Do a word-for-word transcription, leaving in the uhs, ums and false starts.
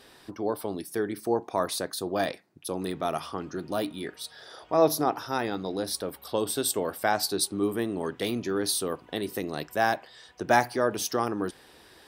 dwarf only thirty-four parsecs away. It's only about one hundred light years. While it's not high on the list of closest or fastest moving or dangerous or anything like that, the backyard astronomers